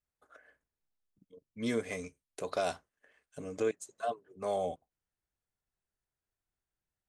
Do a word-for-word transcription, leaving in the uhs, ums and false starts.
ミュンヘンとか、あの、ドイツ南部の、